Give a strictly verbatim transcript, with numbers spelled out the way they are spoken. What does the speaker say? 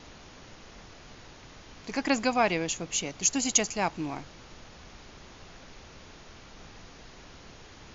Ты как разговариваешь вообще? Ты что сейчас ляпнула?